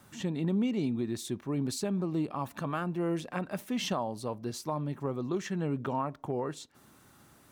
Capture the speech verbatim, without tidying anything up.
In a meeting with the Supreme Assembly of Commanders and officials of the Islamic Revolutionary Guard Corps,